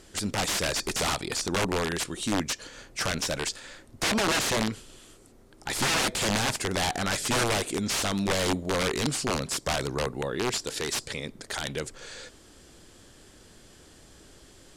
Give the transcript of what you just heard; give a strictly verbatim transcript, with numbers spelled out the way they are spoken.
Senpai says, it's obvious. The Road Warriors were huge trendsetters. Demolition, I feel like, came after that, and I feel like in some way were influenced by the Road Warriors, the face paint, the kind of